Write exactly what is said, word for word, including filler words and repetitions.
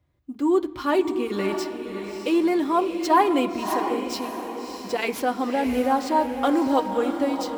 दूध फाटि गेल अछि, एहि लेल हम चाय नहि पी सकैत छी जाहिसँ हमरा निराशाक अनुभव होइत अछि।